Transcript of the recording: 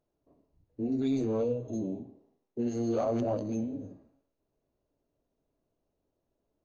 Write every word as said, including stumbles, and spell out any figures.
Moving on to is our morning